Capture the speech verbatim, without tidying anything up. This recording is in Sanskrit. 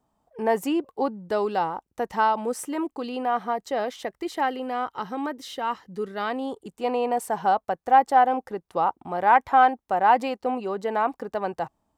नजीब् उद् दौला तथा मुस्लिम् कुलीनाः च शक्तिशालिना अहमद् शाह् दुर्रानी इत्यनेन सह पत्राचारं कृत्वा मराठान् पराजेतुं योजनां कृतवन्तः।